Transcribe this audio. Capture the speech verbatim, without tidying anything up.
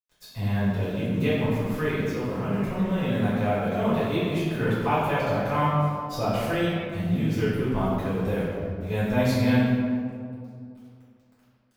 And uh, you can get one for free. It's over one hundred twenty million in that guy by going to aviation careers podcast dot com slash free and use their coupon code there. Again, thanks again.